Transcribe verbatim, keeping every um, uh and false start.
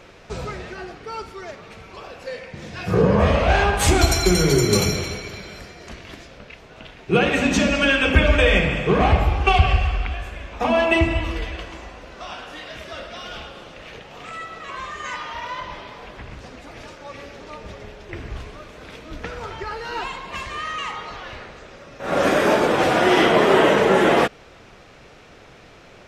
Go for it! Round two. Ladies and gentlemen in the building, right up behind me.